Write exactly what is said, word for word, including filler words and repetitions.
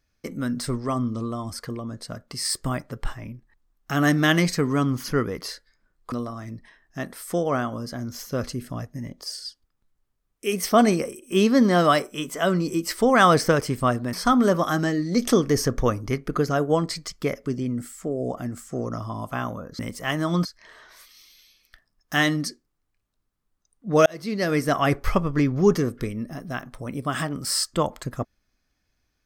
commitment to run the last kilometre despite the pain. And I managed to run through it on the line at four hours and thirty-five minutes. It's funny, even though I, it's only it's four hours thirty-five minutes, on some level I'm a little disappointed because I wanted to get within four and four and a half hours. And on, and what I do know is that I probably would have been at that point if I hadn't stopped a couple.